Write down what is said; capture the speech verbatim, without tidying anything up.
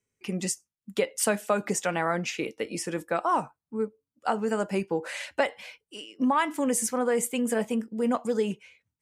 can just get so focused on our own shit that you sort of go, oh, we're with other people. But mindfulness is one of those things that I think we're not really